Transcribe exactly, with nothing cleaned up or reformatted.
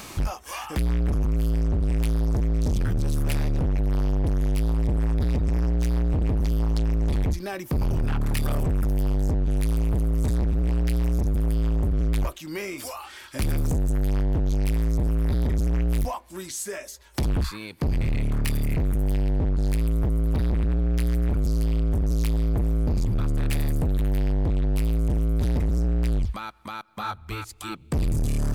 ninety-four, not the road. Fuck you mean? And then, fuck recess. She ain't playing. My, my, my bitch get